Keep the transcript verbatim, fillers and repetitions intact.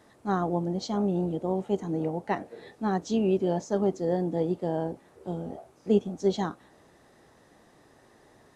那我们的乡民也都非常的有感。那基于这个社会责任的一个呃力挺之下。